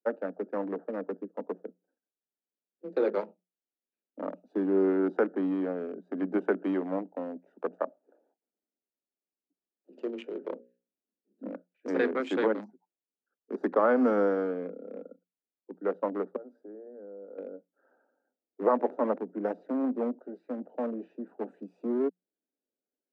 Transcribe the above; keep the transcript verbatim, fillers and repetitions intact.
là, qu'il y a un côté anglophone, un côté francophone. Ok, d'accord. Voilà. C'est le seul pays, euh, c'est les deux seuls pays au monde qui sont comme ça. Ok, mais je savais pas. Ouais. Je savais pas, je savais pas. Et c'est quand même, euh, population anglophone, c'est euh, vingt pour cent de la population. Donc, si on prend les chiffres officieux,